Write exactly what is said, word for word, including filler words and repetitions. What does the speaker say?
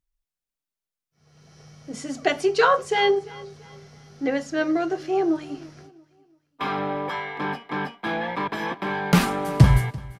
This is Betsy Johnson, newest member of the family.